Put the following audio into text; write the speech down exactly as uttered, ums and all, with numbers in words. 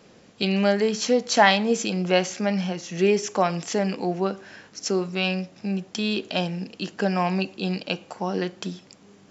In Malaysia, Chinese investment has raised concern over sovereignty and economic inequality